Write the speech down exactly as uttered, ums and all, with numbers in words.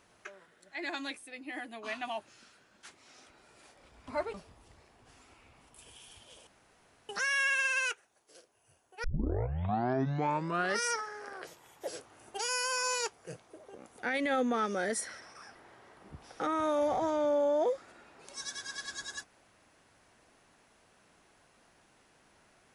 I know, I'm like sitting here in the wind. I'm all... Perfect. Oh, mamas. I know, mamas. Oh, oh.